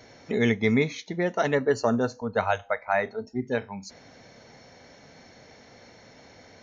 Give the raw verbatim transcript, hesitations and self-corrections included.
In Öl gemischt wird eine besonders gute Haltbarkeit und Witterungsfähigkeit.